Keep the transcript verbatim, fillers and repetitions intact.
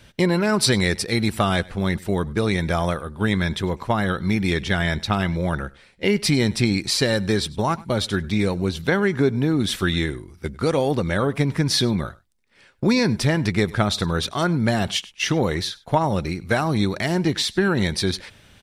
In announcing its eighty-five point four billion dollars agreement to acquire media giant Time Warner, A T and T said this blockbuster deal was very good news for you, the good old American consumer. We intend to give customers unmatched choice, quality, value, and experiences